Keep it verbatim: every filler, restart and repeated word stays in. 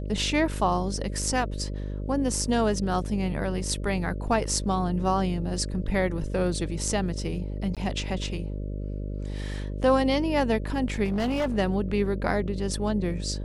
The sheer falls, except when the snow is melting in early spring, are quite small in volume as compared with those of Yosemite and Hetch Hetchy, though in any other country many of them would be regarded as wonders.